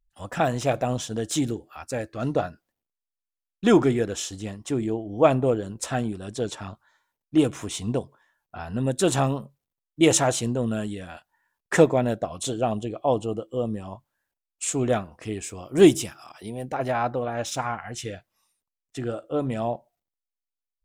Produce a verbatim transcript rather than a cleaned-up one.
我看一下当时的记录啊，在短短六个月的时间，就有五万多人参与了这场猎捕行动啊。那么这场猎杀行动呢，也客观的导致让这个澳洲的鹅苗数量可以说锐减啊，因为大家都来杀，而且这个鹅苗